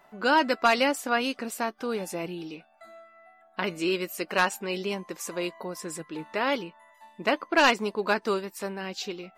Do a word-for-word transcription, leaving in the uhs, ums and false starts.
Гада поля своей красотой озарили, а девицы красные ленты в свои косы заплетали, да к празднику готовиться начали.